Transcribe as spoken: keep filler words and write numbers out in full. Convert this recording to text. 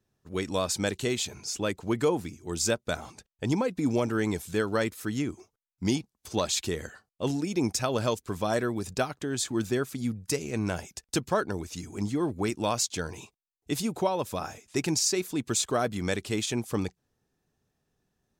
weight loss medications like Wegovy or Zepbound, and you might be wondering if they're right for you. Meet PlushCare, a leading telehealth provider with doctors who are there for you day and night to partner with you in your weight loss journey. If you qualify, they can safely prescribe you medication from the